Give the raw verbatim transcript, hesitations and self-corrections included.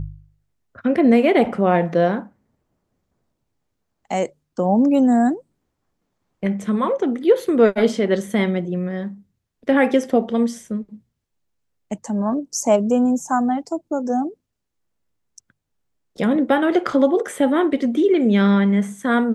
Kanka ne gerek vardı? E, doğum günün. Ya tamam da biliyorsun böyle şeyleri sevmediğimi. Bir de herkes toplamışsın. E tamam, sevdiğin insanları topladım. Yani ben öyle kalabalık seven biri değilim yani. Sen